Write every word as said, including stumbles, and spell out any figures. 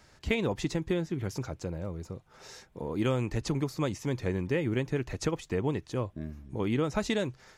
케인 없이 챔피언스리그 결승 갔잖아요. 그래서 어, 이런 대체 공격수만 있으면 되는데 요렌테를 대책 없이 내보냈죠. 음. 뭐 이런 사실은